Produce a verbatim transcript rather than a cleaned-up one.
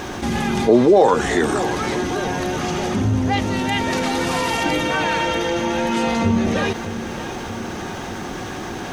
A war hero.